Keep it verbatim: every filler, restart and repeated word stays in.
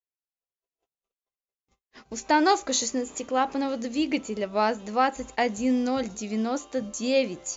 установка шестнадцатиклапанного двигателя ваз двадцать один ноль девяносто девять